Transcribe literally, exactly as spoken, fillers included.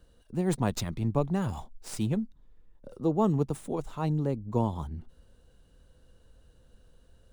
There's my champion bug now. See him? The one with the fourth hind leg gone.